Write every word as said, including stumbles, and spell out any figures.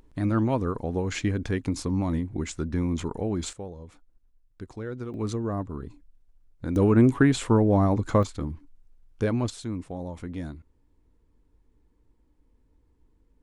and their mother, although she had taken some money, which the Dunes were always full of, declared that it was a robbery, and though it increased for a while the custom, that must soon fall off again.